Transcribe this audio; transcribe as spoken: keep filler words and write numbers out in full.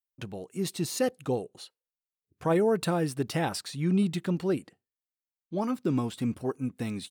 is to set goals. Prioritize the tasks you need to complete. One of the most important things